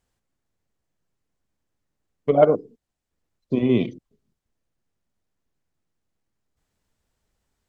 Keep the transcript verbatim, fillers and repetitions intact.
Claro, sí,